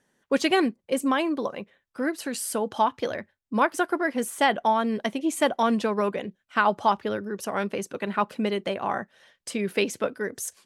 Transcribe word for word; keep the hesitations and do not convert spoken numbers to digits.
which again is mind-blowing. Groups are so popular. Mark Zuckerberg has said on, I think he said on Joe Rogan, how popular groups are on Facebook and how committed they are to Facebook groups.